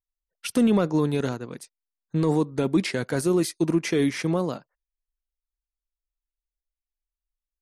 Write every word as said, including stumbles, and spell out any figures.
что не могло не радовать. Но вот добыча оказалась удручающе мала.